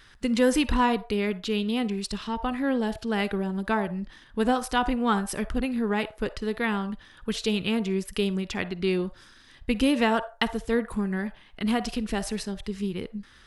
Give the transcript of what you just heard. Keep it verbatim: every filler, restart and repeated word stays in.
Then Josie Pye dared Jane Andrews to hop on her left leg around the garden, without stopping once or putting her right foot to the ground, which Jane Andrews gamely tried to do, but gave out at the third corner and had to confess herself defeated.